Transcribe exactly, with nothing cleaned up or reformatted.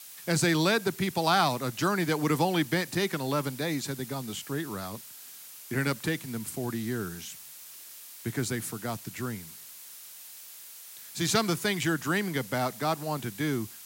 As they led the people out, a journey that would have only been taken eleven days had they gone the straight route, it ended up taking them forty years because they forgot the dream. See, some of the things you're dreaming about, God wanted to do